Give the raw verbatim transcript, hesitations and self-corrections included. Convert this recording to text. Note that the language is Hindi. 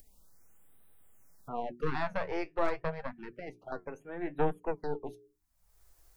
हाँ, तो ऐसा एक दो आइटम ही रख लेते हैं स्टार्टर्स में भी, जो उसको फिर उस